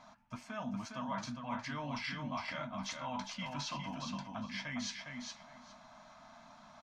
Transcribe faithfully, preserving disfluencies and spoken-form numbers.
The film was directed by Joel Schumacher and starred Kiefer Sutherland and Chase.